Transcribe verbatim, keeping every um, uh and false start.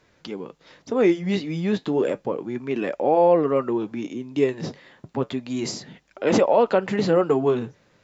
K what some more we use we used to work airport we meet like all around the world be it Indians Portuguese let's say all countries around the world